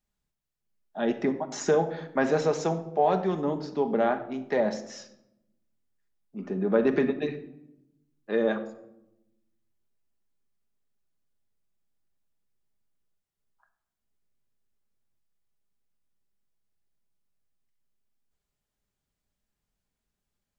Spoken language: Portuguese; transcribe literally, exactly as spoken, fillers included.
Aí tem uma ação, mas essa ação pode ou não desdobrar em testes, entendeu? Vai depender de, é,